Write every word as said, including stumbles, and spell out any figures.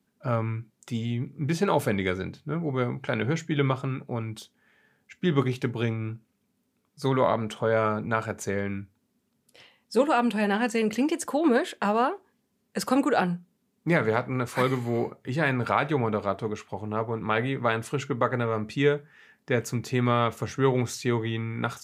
ähm, die ein bisschen aufwendiger sind, ne? Wo wir kleine Hörspiele machen und Spielberichte bringen, Solo-Abenteuer nacherzählen. Solo-Abenteuer nacherzählen klingt jetzt komisch, aber es kommt gut an. Ja, wir hatten eine Folge, wo ich einen Radiomoderator gesprochen habe und Maggie war ein frisch gebackener Vampir, der zum Thema Verschwörungstheorien, Nacht,